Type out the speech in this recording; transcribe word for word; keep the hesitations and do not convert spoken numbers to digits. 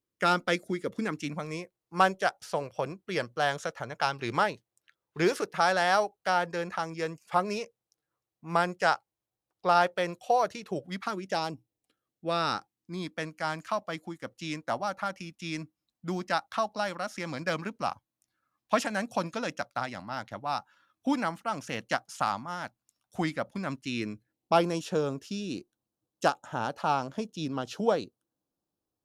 การไปคุยกับผู้นำจีนครั้งนี้มันจะส่งผลเปลี่ยนแปลงสถานการณ์หรือไม่หรือสุดท้ายแล้วการเดินทางเยือนครั้งนี้มันจะกลายเป็นข้อที่ถูกวิพากษ์วิจารณ์ว่านี่เป็นการเข้าไปคุยกับจีนแต่ว่าท่าทีจีนดูจะเข้าใกล้รัสเซียเหมือนเดิมหรือเปล่าเพราะฉะนั้นคนก็เลยจับตาอย่างมากครับว่าผู้นำฝรั่งเศสจะสามารถคุยกับผู้นำจีนไปในเชิงที่จะหาทางให้จีนมาช่วย